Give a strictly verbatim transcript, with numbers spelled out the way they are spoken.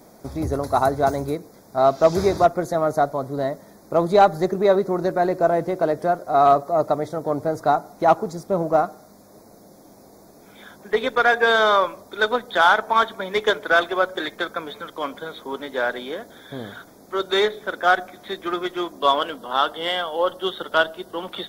दूसरी जिलों का हाल जानेंगे। प्रभु जी एक बार फिर से हमारे साथ मौजूद हैं। प्रभु जी, आप जिक्र भी अभी थोड़ी देर पहले कर रहे थे कलेक्टर कमिश्नर कॉन्फ्रेंस का, क्या कुछ इसमें होगा? देखिए पराग, लगभग चार पांच महीने के अंतराल के बाद कलेक्टर कमिश्नर कॉन्फ्रेंस होने जा रही है। प्रदेश सरकार से जुड़े हुए जो बावन विभाग हैं और जो सरकार की प्रमुख